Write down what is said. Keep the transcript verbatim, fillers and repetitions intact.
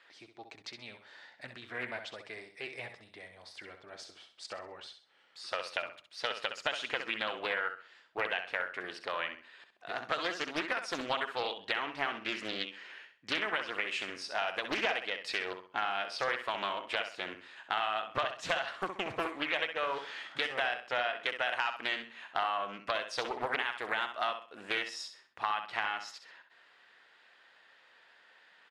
he will continue and be very much like a, a Anthony Daniels throughout the rest of Star Wars. So stoked. So stoked, especially because we know where where that character is going. Uh, but listen, we've got some wonderful downtown Disney dinner reservations uh, that we got to get to. Uh, sorry, FOMO, Justin, uh, but uh, we got to go get that uh, get that happening. Um, but so we're going to have to wrap up this podcast.